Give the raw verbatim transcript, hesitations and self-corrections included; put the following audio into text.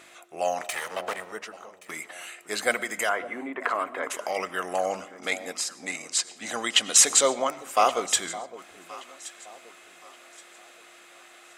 Lawn care. My buddy Richard Coby is going to be the guy you need to contact for all of your lawn maintenance needs. You can reach him at six oh one, five oh two,